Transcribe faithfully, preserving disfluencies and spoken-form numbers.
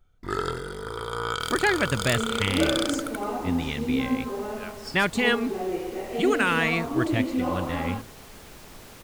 We're talking about the best hangs in the N B A. Yes. Now, Tim, you and I were texting one day,